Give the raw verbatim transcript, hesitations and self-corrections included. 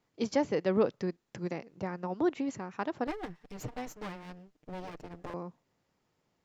it's just that the road to to that their normal dreams are harder for them lah and sometimes not even really attainable